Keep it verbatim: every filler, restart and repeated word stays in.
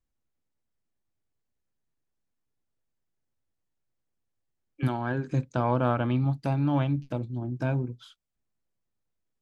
No, el que está ahora, ahora mismo está en noventa los noventa euros.